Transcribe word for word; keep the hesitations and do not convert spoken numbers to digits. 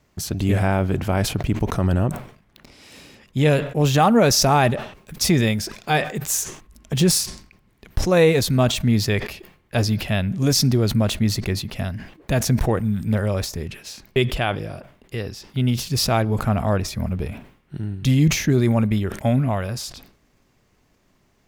So do you yeah. have advice for people coming up? Yeah. Well, genre aside, two things. I, it's just play as much music as you can. Listen to as much music as you can. That's important in the early stages. Big caveat is you need to decide what kind of artist you want to be. Mm. Do you truly want to be your own artist?